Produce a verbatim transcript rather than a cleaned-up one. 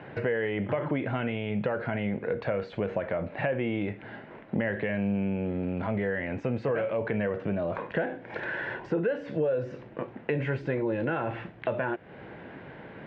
Raspberry, buckwheat honey, dark honey toast with like a heavy American, Hungarian, some sort of oak in there with vanilla. Okay. So this was, interestingly enough, about